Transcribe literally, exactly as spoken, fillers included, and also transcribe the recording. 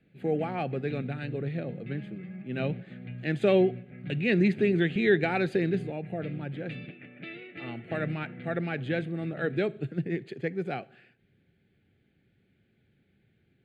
for a while, but they're going to die and go to hell eventually, you know? And so, again, these things are here. God is saying, this is all part of my judgment. Um, part of my part of my judgment on the earth. Check this out.